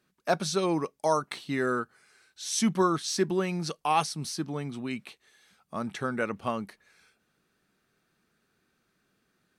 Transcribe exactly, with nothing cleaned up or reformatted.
episode arc here. Super siblings, awesome siblings week on Turned Out a Punk.